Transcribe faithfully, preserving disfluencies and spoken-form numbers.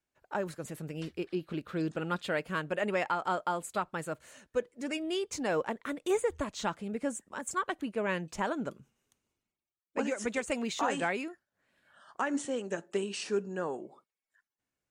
I was going to say something e- equally crude, but I'm not sure I can. But anyway, I'll, I'll, I'll stop myself. But do they need to know? And, and is it that shocking? Because it's not like we go around telling them. Well, but, you're, but you're saying we should, I, are you? I'm saying that they should know.